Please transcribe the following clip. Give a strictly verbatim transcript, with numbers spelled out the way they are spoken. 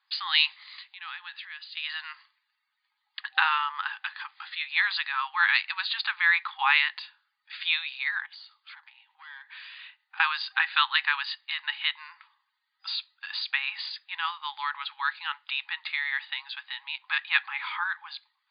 Personally, you know, I went through a season um, a, a, a few years ago where I, it was just a very quiet few years for me, where I was, I felt like I was in the hidden sp- space. You know, the Lord was working on deep interior things within me, but yet my heart was